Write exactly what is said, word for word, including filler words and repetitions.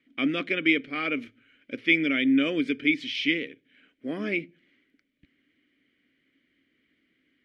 I'm not going to be a part of a thing that I know is a piece of shit. Why?